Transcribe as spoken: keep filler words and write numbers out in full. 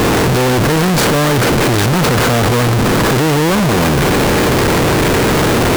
Though a peasant's life is not a fat one, it is a long one.